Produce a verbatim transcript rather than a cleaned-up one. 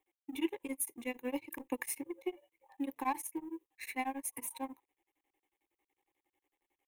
Due to its geographical proximity, Newcastle shares a strong